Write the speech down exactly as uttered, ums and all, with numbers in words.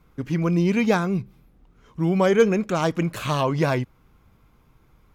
คือพิมพ์วันนี้หรือยังรู้ไหมเรื่องนั้นกลายเป็นข่าวใหญ่